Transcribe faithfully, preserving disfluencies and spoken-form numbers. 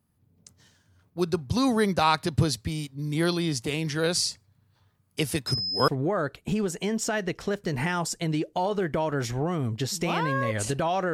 Would the blue-ringed octopus be nearly as dangerous if it could work? For work, he was inside the Clifton house in the other daughter's room, just standing what? there. The daughter